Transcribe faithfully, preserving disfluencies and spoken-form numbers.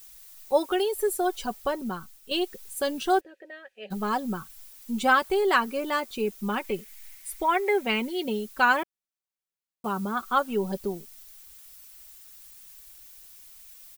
ઓગણીસસો છપ્પનમાં એક સંશોધકના અહેવાલમાં જાતે લાગેલા ચેપ માટે સ્પોન્ડવેનીને કારણ આપવામાં આવ્યું હતું.